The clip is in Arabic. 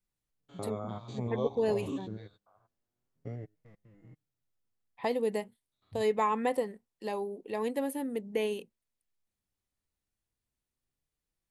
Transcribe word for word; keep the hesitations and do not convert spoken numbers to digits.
انت آه بتحبه قوي خالص. فعلا. مم. حلو ده. طيب عامة، لو لو انت مثلا متضايق